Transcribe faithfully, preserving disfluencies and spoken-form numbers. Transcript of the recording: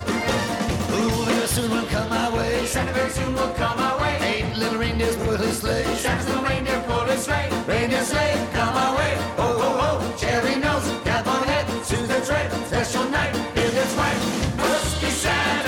Ooh, very soon will come my way. Santa very soon will come my way. Eight little reindeers pull his sleigh. Santa's little reindeer pull his sleigh. Reindeer sleigh, come my way. Ho, ho, ho, cherry nose, cap on head, soothe the tread, special night, if it's right. Must be Santa.